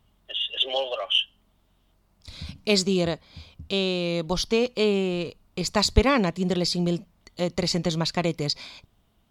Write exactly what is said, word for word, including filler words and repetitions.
és, és molt gros. És dir, eh, vostè eh, està esperant a tindre les cinc mil tres-centes mascaretes.